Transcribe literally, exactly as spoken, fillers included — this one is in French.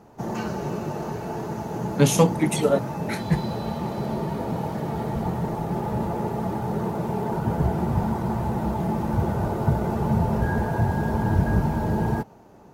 Un choc culturel.